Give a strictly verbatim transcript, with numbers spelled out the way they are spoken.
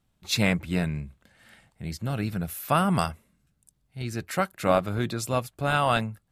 champion. And he's not even a farmer. He's a truck driver who just loves ploughing.